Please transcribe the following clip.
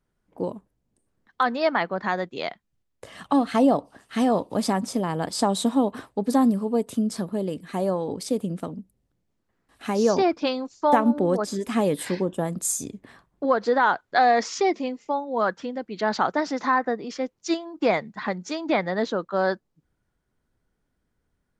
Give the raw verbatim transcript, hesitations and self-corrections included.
过。哦，你也买过他的碟。哦，还有还有，我想起来了，小时候我不知道你会不会听陈慧琳，还有谢霆锋，还有谢霆锋，张柏我芝，他也出过专辑。我知道，呃，谢霆锋我听的比较少，但是他的一些经典、很经典的那首歌，